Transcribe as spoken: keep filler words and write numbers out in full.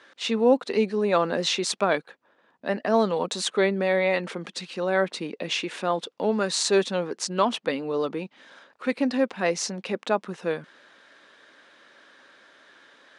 She walked eagerly on as she spoke, and Elinor, to screen Marianne from particularity, as she felt almost certain of its not being Willoughby, quickened her pace and kept up with her.